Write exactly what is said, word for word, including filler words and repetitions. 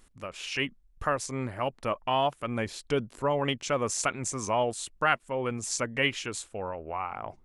The sheep person helped her off, and they stood throwing each other sentences all spratful and sagacious for a while.